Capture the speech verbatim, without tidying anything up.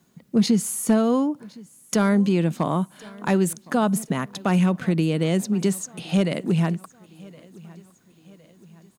which is so darn beautiful. I was gobsmacked by how pretty it is. We just hit it. We had